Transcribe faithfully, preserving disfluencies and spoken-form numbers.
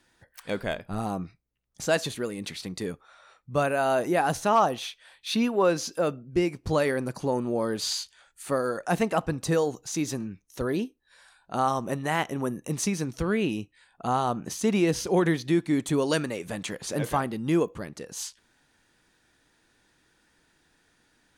Okay. Um, so that's just really interesting too. But uh, yeah, Asajj, she was a big player in the Clone Wars for, I think, up until season three. Um, and that, and when in season three, um, Sidious orders Dooku to eliminate Ventress and okay. find a new apprentice.